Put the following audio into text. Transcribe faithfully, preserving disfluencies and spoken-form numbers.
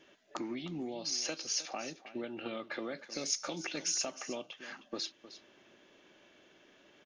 Green was satisfied when her character's complex subplot was